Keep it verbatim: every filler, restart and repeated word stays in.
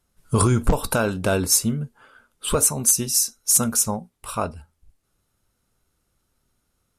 Rue Portal d'Alcim, soixante-six, cinq cents Prades